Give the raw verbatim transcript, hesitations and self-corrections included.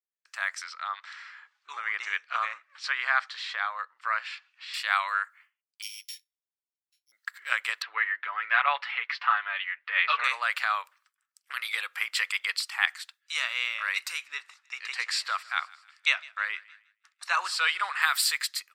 taxes. Um, Ooh, let me get damn. to it. Um, okay. So you have to shower, brush, shower, eat, uh, get to where you're going. That all takes time out of your day. Okay. Sort of like how when you get a paycheck, it gets taxed. Yeah, yeah, yeah. Right? They take, they, they it take takes stuff out. Yeah. Right? That would... So you don't have sixteen...